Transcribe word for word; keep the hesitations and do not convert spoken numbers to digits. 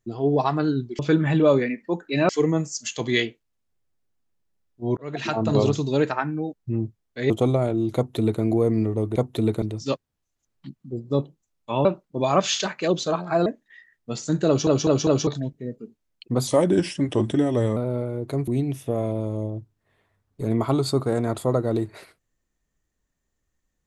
اللي هو عمل فيلم حلو قوي يعني، فوق يعني performance مش طبيعي، والراجل حتى طبعا بقى. نظرته اتغيرت عنه. مم. فايه وطلع الكابت اللي كان جواه من الراجل، الكابت اللي كان ده. بالظبط. بالظبط. فهو ما بعرفش احكي قوي بصراحه الحاجه دي، بس انت لو شو لو شو لو شو لو شفت موت كده كده. بس عادي قشطة، انت قلت لي على آه كام وين ف يعني محل ثقة، يعني هتفرج عليه.